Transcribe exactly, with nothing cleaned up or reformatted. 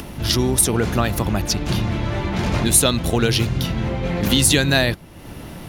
jour sur le plan informatique. Nous sommes prologiques, visionnaires,